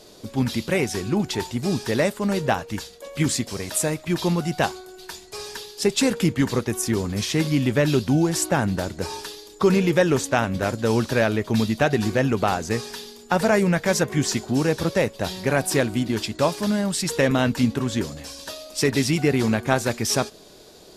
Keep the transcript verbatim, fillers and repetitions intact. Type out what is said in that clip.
Punti prese, luce, tivù, telefono e dati. Più sicurezza e più comodità. Se cerchi più protezione, scegli il livello due standard. Con il livello standard, oltre alle comodità del livello base, avrai una casa più sicura e protetta grazie al videocitofono e a un sistema anti-intrusione. Se desideri una casa che sa